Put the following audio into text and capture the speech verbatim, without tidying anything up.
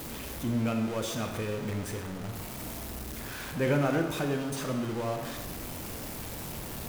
인간과 신 앞에 맹세하노라. 내가 나를 팔려는 사람들과